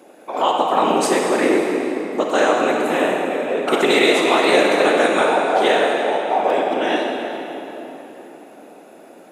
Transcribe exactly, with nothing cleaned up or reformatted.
आप अपना मुँह से एक बार बताया आपने कितनी रेस मारी है, कितना टाइम किया है?